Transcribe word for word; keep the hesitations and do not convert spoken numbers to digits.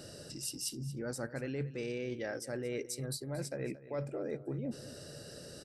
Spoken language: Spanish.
Sí, sí, sí, sí, va a sacar el E P, ya sale, si no estoy mal, sale el cuatro de junio.